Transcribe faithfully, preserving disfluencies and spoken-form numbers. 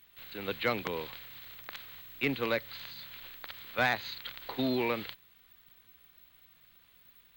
In the jungle, intellects vast, cool, and